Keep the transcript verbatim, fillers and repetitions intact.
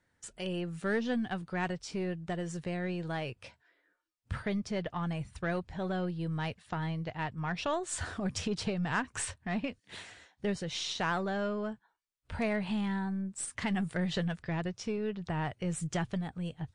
a version of gratitude that is very like printed on a throw pillow you might find at Marshall's or T J Maxx, right? There's a shallow prayer hands kind of version of gratitude that is definitely a